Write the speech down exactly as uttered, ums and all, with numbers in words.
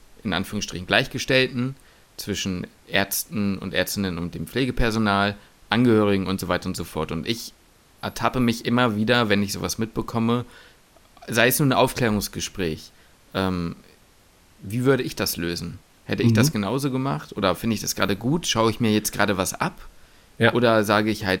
in Anführungsstrichen Gleichgestellten, zwischen Ärzten und Ärztinnen und dem Pflegepersonal, Angehörigen und so weiter und so fort. Und ich ertappe mich immer wieder, wenn ich sowas mitbekomme, sei es nur ein Aufklärungsgespräch, ähm, wie würde ich das lösen? Hätte ich mhm. das genauso gemacht? Oder finde ich das gerade gut? Schaue ich mir jetzt gerade was ab? Ja. Oder sage ich halt,